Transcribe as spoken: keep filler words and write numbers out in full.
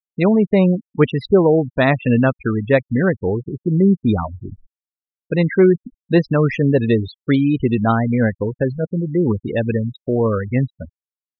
The only thing which is still old-fashioned enough to reject miracles is the new theology. But in truth, this notion that it is free to deny miracles has nothing to do with the evidence for or against them.